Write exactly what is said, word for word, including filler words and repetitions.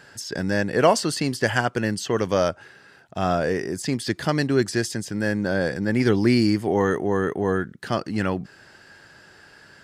And then it also seems to happen in sort of a, uh, it seems to come into existence and then uh, and then either leave or or or you know.